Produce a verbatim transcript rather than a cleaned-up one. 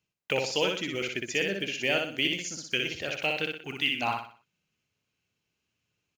Doch sollte über spezielle Beschwerden wenigstens Bericht erstattet und ihnen nach